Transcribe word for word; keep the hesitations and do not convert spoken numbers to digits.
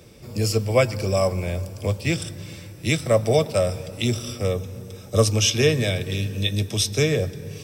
Не забывать главное. Вот их, их работа, их размышления и не, не пустые.